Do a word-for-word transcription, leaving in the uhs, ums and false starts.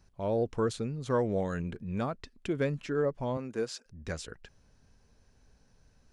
All persons are warned not to venture upon this desert.